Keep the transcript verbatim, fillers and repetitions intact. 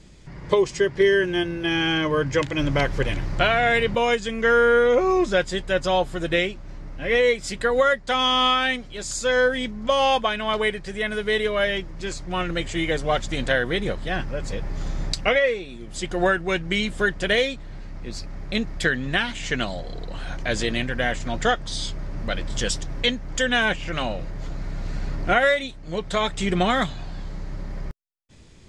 post trip here, and then uh, we're jumping in the back for dinner. Alrighty, boys and girls, that's it. That's all for the day. Okay, secret word time. Yes, sir, Bob. I know I waited to the end of the video. I just wanted to make sure you guys watched the entire video. Yeah, that's it. Okay, secret word would be for today is international, as in international trucks, but it's just international. Alrighty, we'll talk to you tomorrow.